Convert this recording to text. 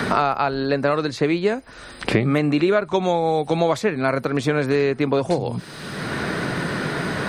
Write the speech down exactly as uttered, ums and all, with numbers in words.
a, al entrenador del Sevilla. Sí. Mendilibar, ¿cómo, ¿cómo va a ser en las retransmisiones de tiempo de juego?